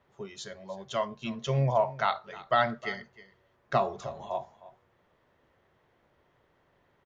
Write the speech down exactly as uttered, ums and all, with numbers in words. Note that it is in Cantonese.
培成路撞見中學隔離班嘅舊同學。